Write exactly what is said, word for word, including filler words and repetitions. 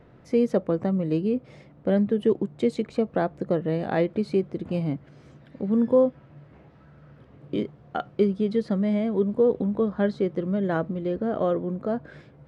से ही सफलता मिलेगी। परंतु जो उच्च शिक्षा प्राप्त कर रहे हैं, आईटी क्षेत्र के हैं, उनको ये जो समय है उनको उनको हर क्षेत्र में लाभ मिलेगा और उनका